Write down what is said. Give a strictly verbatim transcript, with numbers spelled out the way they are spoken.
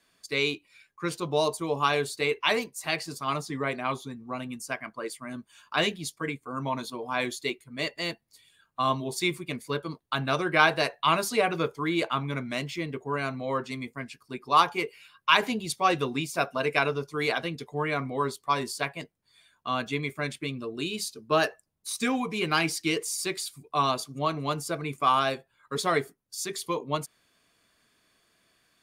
State, crystal ball to Ohio State. I think Texas, honestly, right now is running in second place for him. I think he's pretty firm on his Ohio State commitment. Um, we'll see if we can flip him. Another guy that, honestly, out of the three I'm going to mention, Daquarion Moore, Jamie French, and Khaleke Lockett, I think he's probably the least athletic out of the three. I think Daquarion Moore is probably the second, uh, Jamie French being the least, but still would be a nice get. Six, uh, one, one seventy-five, or sorry, six foot one.